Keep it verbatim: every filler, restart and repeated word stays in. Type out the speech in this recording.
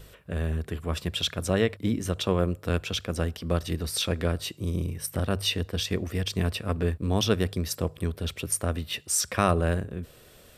e, tych właśnie przeszkadzajek i zacząłem te przeszkadzajki bardziej dostrzegać i starać się też je uwieczniać, aby może w jakimś stopniu też przedstawić skalę